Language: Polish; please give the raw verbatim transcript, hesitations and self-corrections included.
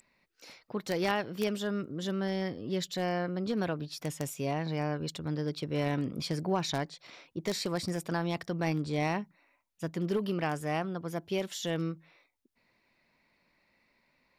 Kurczę, ja wiem, że, że my jeszcze będziemy robić te sesje, że ja jeszcze będę do ciebie się zgłaszać i też się właśnie zastanawiam, jak to będzie za tym drugim razem, no bo za pierwszym